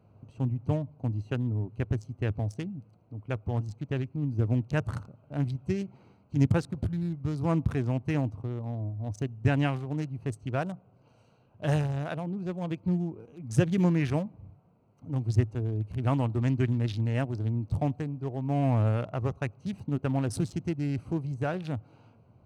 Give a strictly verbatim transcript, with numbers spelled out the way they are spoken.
La du temps conditionne nos capacités à penser. Donc là, pour en discuter avec nous, nous avons quatre invités qui n'est presque plus besoin de présenter entre, en, en cette dernière journée du festival. Euh, alors nous avons avec nous Xavier Mauméjean. Donc vous êtes euh, écrivain dans le domaine de l'imaginaire. Vous avez une trentaine de romans euh, à votre actif, notamment La Société des faux visages,